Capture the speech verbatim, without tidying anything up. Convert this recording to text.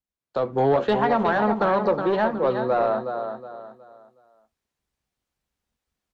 طب هو في حاجة معينة ممكن أنضف بيها ولا؟